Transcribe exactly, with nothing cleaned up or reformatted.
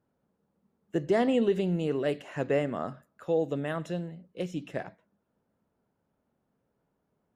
The Dani living near Lake Habema call the mountain Etikap.